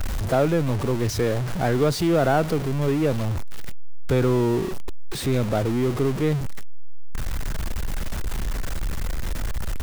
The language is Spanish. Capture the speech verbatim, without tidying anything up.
Rentable no creo que sea. Algo así barato que uno diga, no. Pero sin embargo yo creo que